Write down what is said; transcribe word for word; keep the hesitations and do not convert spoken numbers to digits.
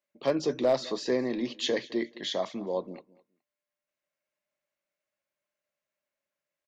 Panzerglas versehene Lichtschächte geschaffen worden.